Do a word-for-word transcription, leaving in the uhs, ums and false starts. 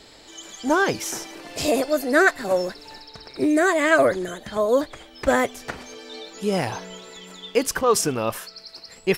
Nice. It was knothole. Not our knothole, but... Yeah, it's close enough. If